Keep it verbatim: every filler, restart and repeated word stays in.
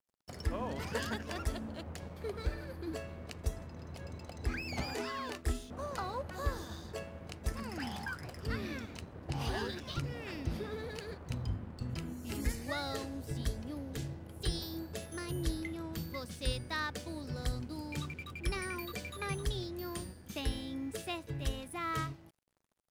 Oh. Joãozinho, sim, maninho, você tá pulando. Não, maninho, tem certeza?